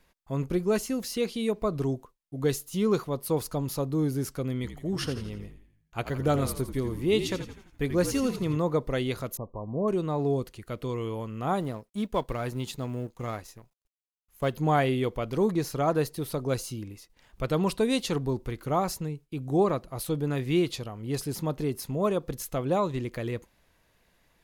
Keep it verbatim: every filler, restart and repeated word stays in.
Он пригласил всех ее подруг, угостил их в отцовском саду изысканными кушаньями, а когда наступил вечер, пригласил их немного проехаться по морю на лодке, которую он нанял и по-праздничному украсил. Фатьма и ее подруги с радостью согласились, потому что вечер был прекрасный, и город, особенно вечером, если смотреть с моря, представлял великолепно.